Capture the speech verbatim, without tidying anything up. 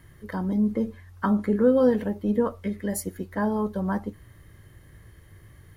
aunque luego del retiro el clasificado automático